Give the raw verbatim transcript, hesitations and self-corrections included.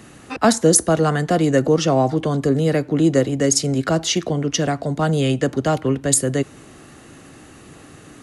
Astăzi, parlamentarii de Gorj au avut o întâlnire cu liderii de sindicat și conducerea companiei, deputatul P S D